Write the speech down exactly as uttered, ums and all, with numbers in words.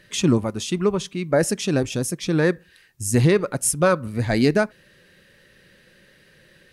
שלו, ואנשים לא משקיעים בעסק שלהם, שהעסק שלהם זה הם עצמם והידע.